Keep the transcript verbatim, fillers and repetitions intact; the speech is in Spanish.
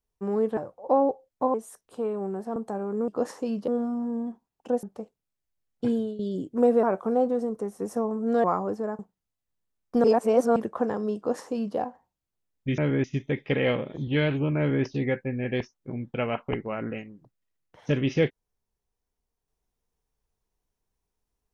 muy raro. O, o es que unos se montaron un cosillo, un restaurante y me fui a hablar con ellos, entonces eso no era trabajo, eso era, no digas eso, ir con amigos y ya. Sí, sabes, sí te creo. Yo alguna vez llegué a tener este, un trabajo igual en servicio